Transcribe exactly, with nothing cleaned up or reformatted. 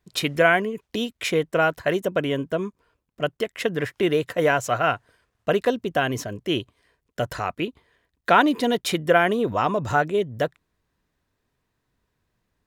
छिद्राणि टी-क्षेत्रात् हरितपर्यन्तं प्रत्यक्षदृष्टिरेखया सह परिकल्पितानि सन्ति, तथापि कानिचन छिद्राणि वामभागे दक्षिणदिशि